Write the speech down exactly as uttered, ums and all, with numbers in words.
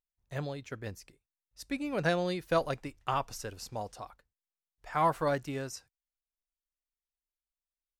Emily Trubinsky. Speaking with Emily felt like the opposite of small talk. Powerful ideas,